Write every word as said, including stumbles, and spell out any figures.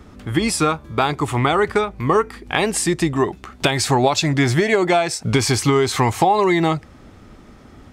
Visa, Bank of America, Merck and Citigroup. Thanks for watching this video, guys. This is Luis from Phone Arena.